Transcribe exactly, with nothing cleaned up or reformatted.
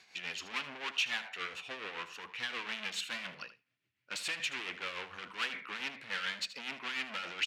It is one more chapter of horror for Katerina's family. A century ago, her great-grandparents and grandmothers